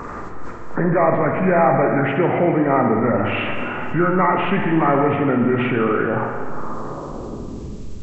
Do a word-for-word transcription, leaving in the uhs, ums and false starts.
And God's like, yeah, but you're still holding on to this. You're not seeking my wisdom in this area.